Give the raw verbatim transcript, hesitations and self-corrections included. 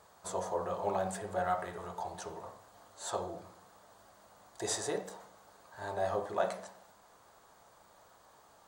So for the online firmware update of the controller. So this is it, and I hope you like it.